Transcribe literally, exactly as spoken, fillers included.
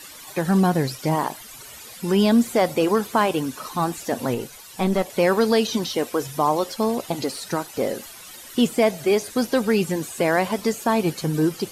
After her mother's death, Liam said they were fighting constantly and that their relationship was volatile and destructive. He said this was the reason Sarah had decided to move to